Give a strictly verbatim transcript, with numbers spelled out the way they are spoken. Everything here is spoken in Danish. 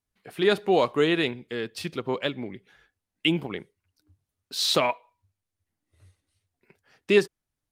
flere spor, grading, øh, titler på, alt muligt. Ingen problem. Så det er,